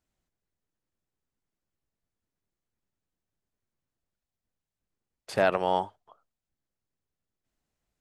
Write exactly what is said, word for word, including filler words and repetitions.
Se armó.